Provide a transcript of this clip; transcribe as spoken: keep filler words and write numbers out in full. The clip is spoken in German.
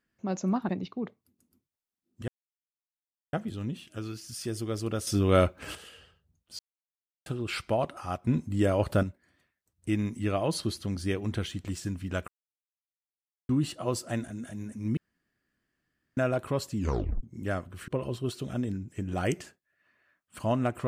mal zu machen, finde ich gut. Ja. Ja, wieso nicht? Also es ist ja sogar so, dass sogar Sportarten, die ja auch dann in ihrer Ausrüstung sehr unterschiedlich sind wie Lacrosse, durchaus ein, ein, ein, ein Mix in der Lacrosse, die ja Fußballausrüstung an in, in Light, Frauen-Lacrosse